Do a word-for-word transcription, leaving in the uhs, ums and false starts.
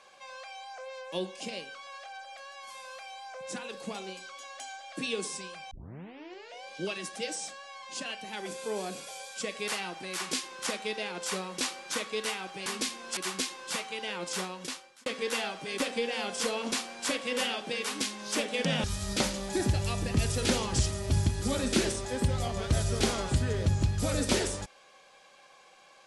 Okay. Talib Kweli, P O C. What is this? Shout out to Harry Fraud. Check it out, baby. Check it out, y'all. Check it out, baby. Check it out, y'all. Check it out, baby. Check it out, y'all. Check it out, baby. Check it out. This the upper echelon. What is this? It's the upper echelon shit. What is this?